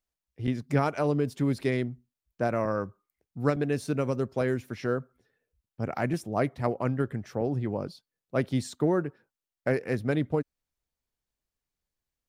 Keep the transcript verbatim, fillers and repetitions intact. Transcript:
He's got elements to his game that are reminiscent of other players for sure. But I just liked how under control he was. Like he scored a, as many points